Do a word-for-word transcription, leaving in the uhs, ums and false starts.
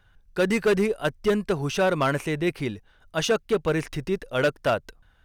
कधीकधी अत्यंत हुशार माणसे देखील अशक्य परिस्थितीत अडकतात.